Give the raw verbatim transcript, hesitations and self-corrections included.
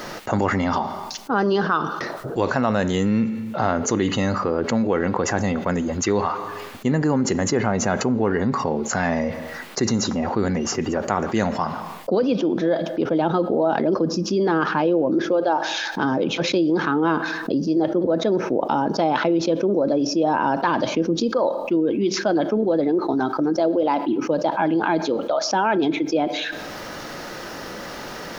潘博士您好。啊，您好。我看到呢，您啊、呃、做了一篇和中国人口下降有关的研究哈，您能给我们简单介绍一下中国人口在最近几年会有哪些比较大的变化呢？国际组织，比如说联合国人口基金呐、啊，还有我们说的啊世界银行啊，以及呢中国政府啊，在还有一些中国的一些啊大的学术机构，就预测呢中国的人口呢可能在未来，比如说在二零二九到三二年之间。